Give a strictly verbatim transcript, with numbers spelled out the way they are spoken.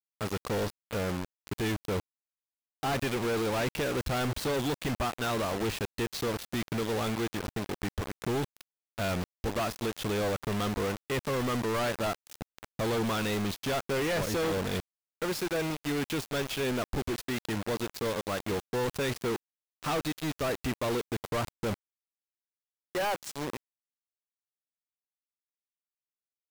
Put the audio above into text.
as a course um, to do. So I didn't really like it at the time. Sort of looking back now, that I wish I did sort of speak another language. I think it would be pretty cool. Um, but that's literally all I can remember. And if I remember right, that hello, my name is Jack. So yeah, so obviously then you were just mentioning that public speaking wasn't sort of like your forte. So how did you like develop the craft then? Yeah, absolutely.